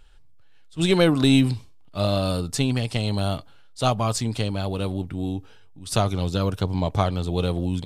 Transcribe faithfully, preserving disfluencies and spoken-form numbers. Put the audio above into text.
So we was getting ready to leave. Uh, the team had came out. Softball team came out, whatever, whoop de woo. We was talking. I was there with a couple of my partners or whatever. We was